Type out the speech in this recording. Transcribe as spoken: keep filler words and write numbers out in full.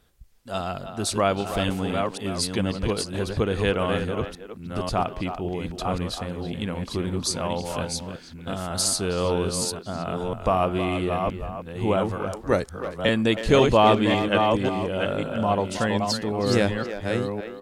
Uh, this rival family is going to put has put a hit on the top people in Tony's family, you know, including himself and uh, Sil, and, uh, Bobby, and whoever. Right. And they kill Bobby at the uh, model train store. Yeah.